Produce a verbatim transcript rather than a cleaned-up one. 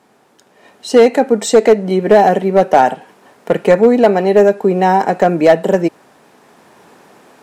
Sé que potser aquest llibre arriba tard, perquè avui la manera de cuinar ha canviat radicalment.